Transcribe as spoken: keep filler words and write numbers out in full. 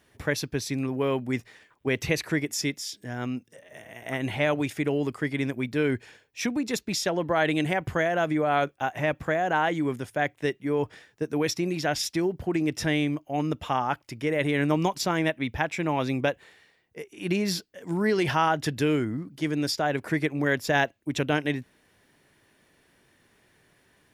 precipice in the world with where Test cricket sits um, and how we fit all the cricket in that we do. Should we just be celebrating? And how proud of you are? Uh, how proud are you of the fact that you're that the West Indies are still putting a team on the park to get out here? And I'm not saying that to be patronising, but it is really hard to do given the state of cricket and where it's at, which I don't need to